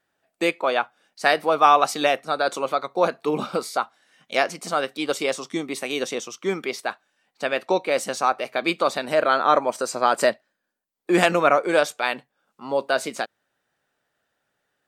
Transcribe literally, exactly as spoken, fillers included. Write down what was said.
tekoja. Sä et voi vaan olla silleen, että sanotaan, että sulla olisi vaikka koe tulossa, ja sitten sä sanot, että kiitos Jeesus kympistä, kiitos Jeesus kympistä. Sä menet kokeeseen, saat ehkä vitosen Herran armosta, sä saat sen yhden numeron ylöspäin, mutta sit sä